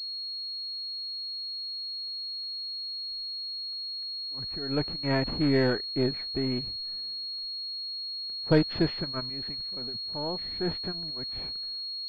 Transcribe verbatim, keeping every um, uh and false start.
What you're looking at here is the plate system I'm using for the pulse system, which